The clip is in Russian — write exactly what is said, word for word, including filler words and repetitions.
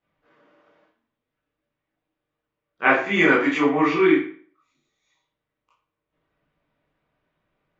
Афина, ты чё, мужик?